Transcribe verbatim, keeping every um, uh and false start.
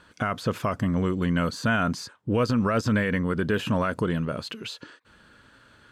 abso-fucking-lutely no sense wasn't resonating with additional equity investors.